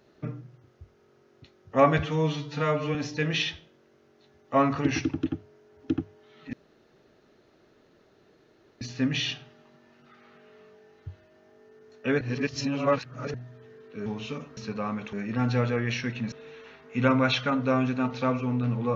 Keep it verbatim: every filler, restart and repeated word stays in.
Ahmet Oğuz'u Trabzon istemiş. Ankara üç istemiş. Evet, hedefiniz var. Oğuz'u istedi Ahmet Oğuz'u. İlhan Carcar yaşıyor ki. İlhan Başkan daha önceden Trabzon'dan